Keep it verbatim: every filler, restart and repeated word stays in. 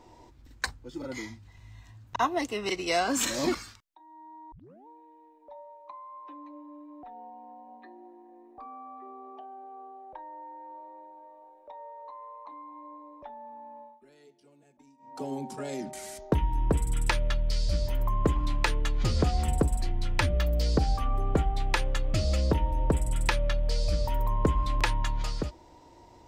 What you gotta do? I'm making videos. No? Going crazy.